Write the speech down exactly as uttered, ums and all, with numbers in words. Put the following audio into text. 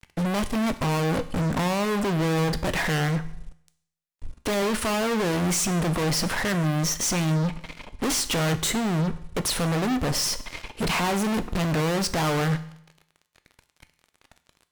nothing at all in all the world but her. Very far away seemed the voice of Hermes, saying, "This jar, too, it's from Olympus. It has in it Pandora's dower."